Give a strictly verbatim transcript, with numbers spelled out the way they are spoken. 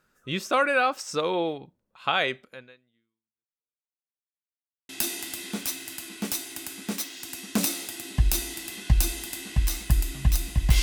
You started off so hype, and then